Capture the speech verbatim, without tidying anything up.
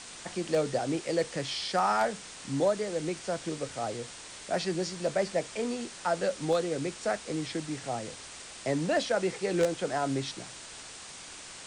Rashi this is the base like any other Modeh or Miktzat, and he should be chayav. And this Rabbi Chia learns from our Mishnah.